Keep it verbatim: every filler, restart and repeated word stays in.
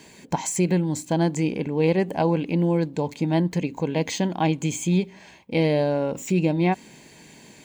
التحصيل المستندي الوارد أو ال Inward Documentary Collection I D C في جميع